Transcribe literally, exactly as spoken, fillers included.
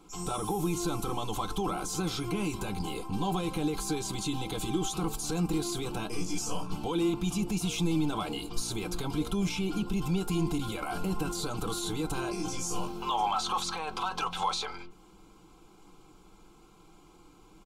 Торговый центр «Мануфактура» зажигает огни. Новая коллекция светильников и люстр в центре света «Эдисон». Более пяти тысяч наименований. Свет, комплектующие и предметы интерьера. Это центр света «Эдисон». Новомосковская, два дробь восемь.